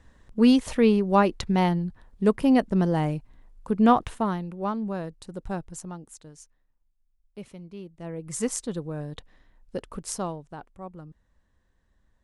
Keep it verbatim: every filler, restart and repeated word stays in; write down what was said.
We three white men, looking at the Malay, could not find one word to the purpose amongst us, if indeed there existed a word that could solve that problem.